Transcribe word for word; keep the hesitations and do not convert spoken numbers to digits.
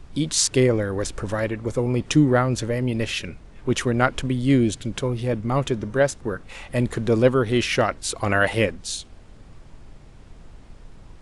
Each scaler was provided with only two rounds of ammunition, which were not to be used until he had mounted the breastwork and could deliver his shots on our heads.